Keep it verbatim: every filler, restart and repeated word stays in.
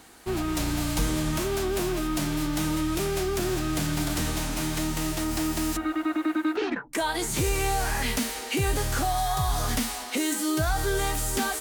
God is here, hear the call. His love lifts us